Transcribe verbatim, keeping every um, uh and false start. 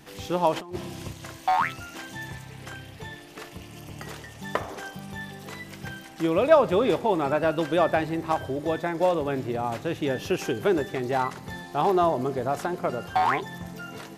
十毫升。有了料酒以后呢，大家都不要担心它糊锅粘锅的问题啊，这也是水分的添加。然后呢，我们给它三克的糖，